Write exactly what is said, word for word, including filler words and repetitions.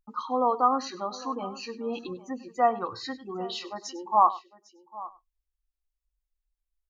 透露当时的苏联士兵以自己占有尸体为食的情况。